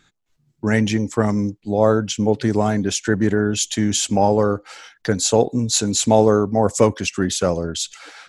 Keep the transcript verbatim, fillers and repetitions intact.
ranging from large multi-line distributors to smaller consultants and smaller, more focused resellers.